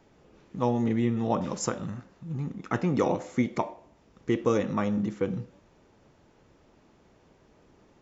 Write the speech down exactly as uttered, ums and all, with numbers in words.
now maybe more on your side ah I think I think your free talk paper and mine different